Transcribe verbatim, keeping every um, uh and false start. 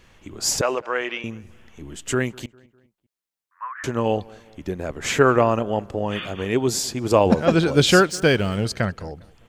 He was celebrating. He was drinking. Emotional. He didn't have a shirt on at one point. I mean, it was he was all over. No, the, the, the shirt stayed on. It was kind of cold.